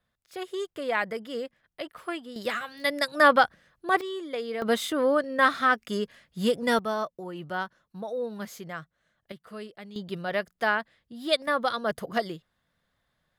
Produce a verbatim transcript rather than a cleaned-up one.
ꯆꯍꯤ ꯀꯌꯥꯗꯒꯤ ꯑꯩꯈꯣꯏꯒꯤ ꯌꯥꯝꯅ ꯅꯛꯅꯕ ꯃꯔꯤ ꯂꯩꯔꯕꯁꯨ ꯅꯍꯥꯛꯀꯤ ꯌꯦꯛꯅꯕ ꯑꯣꯏꯕ ꯃꯑꯣꯡ ꯑꯁꯤꯅ ꯑꯩꯈꯣꯏ ꯑꯅꯤꯒꯤ ꯃꯔꯛꯇ ꯌꯦꯠꯅꯕ ꯑꯃ ꯊꯣꯛꯍꯜꯂꯤ꯫